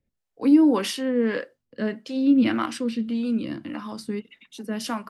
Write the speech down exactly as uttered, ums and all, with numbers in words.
我因为我是，呃，第一年嘛，硕士第一年，然后所以是在上